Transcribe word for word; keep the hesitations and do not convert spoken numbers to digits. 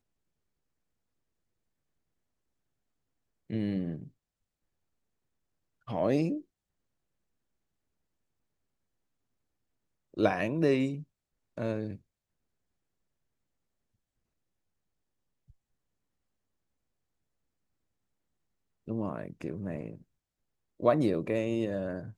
Ừ. Hỏi. Lãng đi. Ờ. Đúng rồi, kiểu này quá nhiều cái ờ,